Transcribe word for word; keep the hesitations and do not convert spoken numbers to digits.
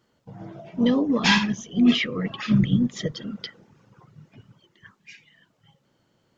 No one was injured in the incident.